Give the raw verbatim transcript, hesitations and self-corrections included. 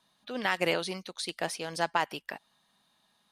Donar greus intoxicacions hepàtiques.